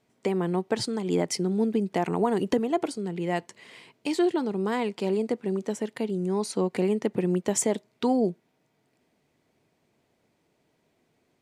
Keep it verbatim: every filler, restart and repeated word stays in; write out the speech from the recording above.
tema, no personalidad, sino mundo interno. Bueno, y también la personalidad. Eso es lo normal, que alguien te permita ser cariñoso, que alguien te permita ser tú.